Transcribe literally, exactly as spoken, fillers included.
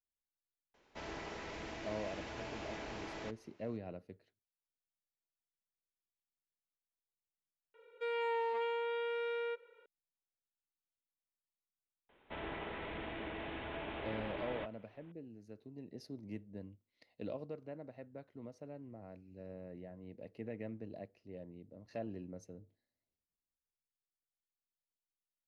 اه انا بحب الاكل السبايسي قوي على فكرة. اه آه، انا بحب الزيتون الاسود جدا. الاخضر ده انا بحب اكله مثلا مع ال يعني يبقى كده جنب الاكل، يعني يبقى مخلل مثلا.